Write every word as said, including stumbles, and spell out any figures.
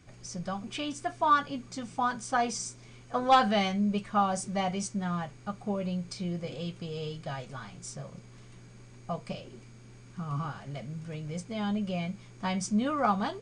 So don't change the font into font size eleven because that is not according to the A P A guidelines. So, okay. Uh-huh. Let me bring this down again. Times New Roman.